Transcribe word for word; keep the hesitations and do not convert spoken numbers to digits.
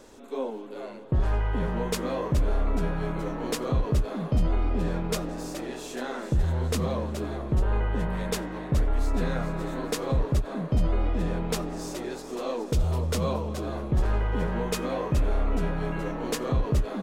Golden, yeah, we'll go down, baby girl, we'll go down. Yeah, about to see it shine, we'll go down. You can't ever break us down, we'll go down. Yeah, about to see us glow, we'll go down. Yeah, we'll go down, baby girl, we'll go down.